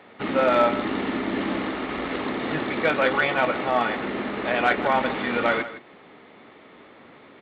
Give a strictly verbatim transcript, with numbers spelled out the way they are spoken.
Uh, just because I ran out of time, and I promised you that I would